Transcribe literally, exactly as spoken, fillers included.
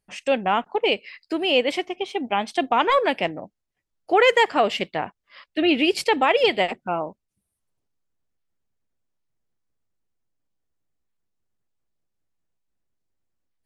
নষ্ট না করে তুমি এদেশে থেকে সে ব্রাঞ্চটা বানাও না কেন? করে দেখাও সেটা, তুমি রিচটা বাড়িয়ে দেখাও।